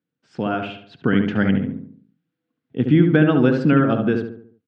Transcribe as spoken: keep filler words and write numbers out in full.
slash spring training. If you've been a listener of this